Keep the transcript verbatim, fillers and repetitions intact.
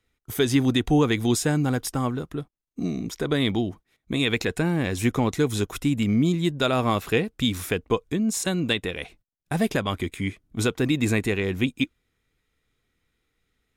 Vous faisiez vos dépôts avec vos scènes dans la petite enveloppe, là? Hum, c'était bien beau. Mais avec le temps, ce vieux compte-là vous a coûté des milliers de dollars en frais, puis vous ne faites pas une scène d'intérêt. Avec la banque Q, vous obtenez des intérêts élevés et